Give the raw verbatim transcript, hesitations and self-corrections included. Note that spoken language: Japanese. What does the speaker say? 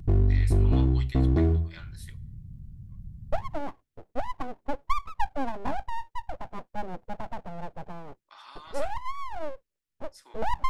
でそのまま置いていくっていうことをやるんですよ。ああ、そう。